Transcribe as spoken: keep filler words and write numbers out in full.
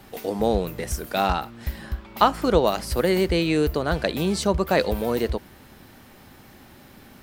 思うんですが、アフロはそれで言うとなんか印象深い思い出と